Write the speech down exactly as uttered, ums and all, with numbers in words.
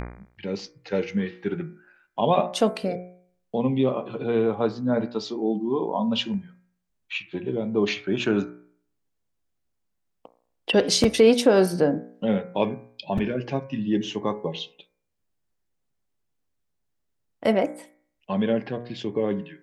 biraz tercüme ettirdim. Ama çok iyi. Onun bir e, hazine haritası olduğu anlaşılmıyor. Şifreli. Ben de o şifreyi çözdüm. Çö- şifreyi çözdün. Evet. Ab- Amiral Takdil diye bir sokak var. Evet. Amiral Takdil sokağa gidiyor.